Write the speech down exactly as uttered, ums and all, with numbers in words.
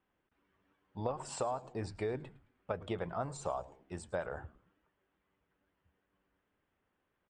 Love sought is good, but given unsought is better.